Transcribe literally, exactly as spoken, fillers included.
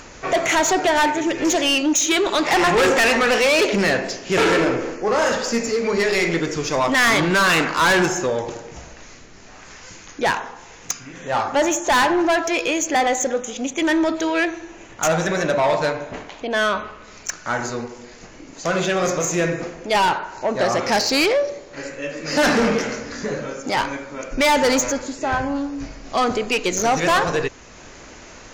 Der Kaspar gerade sich mit einem Regenschirm und er macht... Wo es gar nicht mal regnet hier drinnen. Oder? Es sitzt irgendwo hier Regen, liebe Zuschauer. Nein. Nein, also. Ja. Ja. Was ich sagen wollte ist, leider ist der Ludwig nicht in meinem Modul. Aber wir sind jetzt in der Pause. Genau. Also, soll nicht immer was passieren. Ja, und ja. Da ist der Kashi. Ja, mehr will ich dazu sagen. Und die Birgit ist auch da.